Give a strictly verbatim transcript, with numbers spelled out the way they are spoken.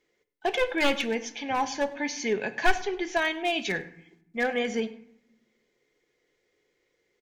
Undergraduates can also pursue a custom design major, known as a